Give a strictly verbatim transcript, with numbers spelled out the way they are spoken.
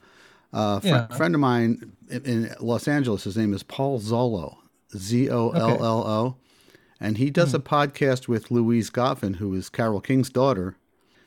Uh, fr- yeah. friend of mine in, in Los Angeles, his name is Paul Zollo, Z O L L O. Okay. And he does mm. a podcast with Louise Goffin, who is Carole King's daughter.